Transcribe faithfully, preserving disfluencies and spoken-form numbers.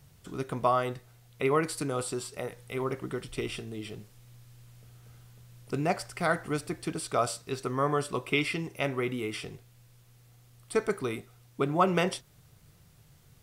with a combined aortic stenosis and aortic regurgitation lesion. The next characteristic to discuss is the murmur's location and radiation. Typically, when one mentions